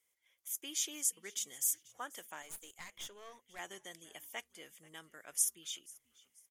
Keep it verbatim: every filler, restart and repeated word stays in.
Species richness quantifies the actual rather than the effective number of species.